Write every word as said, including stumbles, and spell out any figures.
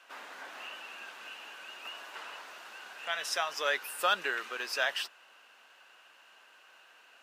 Kind of sounds like thunder, but it's actually